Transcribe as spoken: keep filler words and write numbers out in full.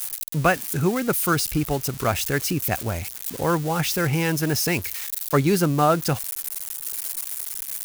But who were the first people to brush their teeth that way, or wash their hands in a sink, or use a mug to